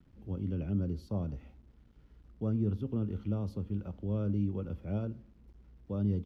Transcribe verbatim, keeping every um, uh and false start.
وإلى العمل الصالح، وأن يرزقنا الإخلاص في الأقوال والأفعال، وأن